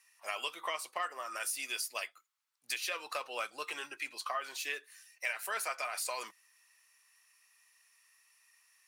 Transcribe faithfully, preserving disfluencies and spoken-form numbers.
And I look across the parking lot and I see this like disheveled couple like looking into people's cars and shit. And at first I thought I saw them.